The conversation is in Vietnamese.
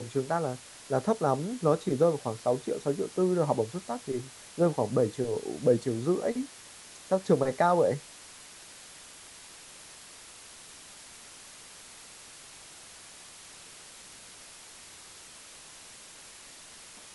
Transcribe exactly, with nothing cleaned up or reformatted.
trường ta là là thấp lắm, nó chỉ rơi vào khoảng sáu triệu, sáu triệu tư, rồi học bổng xuất sắc thì rơi vào khoảng bảy triệu, bảy triệu rưỡi. Sao trường mày cao vậy?